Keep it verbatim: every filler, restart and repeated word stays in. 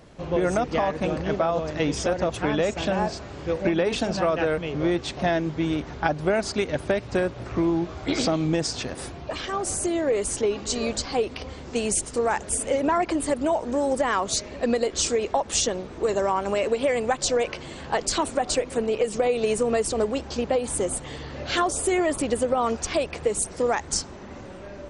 We are not talking about a set of relations, relations rather, which can be adversely affected through some mischief. How seriously do you take these threats? The Americans have not ruled out a military option with Iran, and we're, we're hearing rhetoric, uh, tough rhetoric from the Israelis almost on a weekly basis. How seriously does Iran take this threat?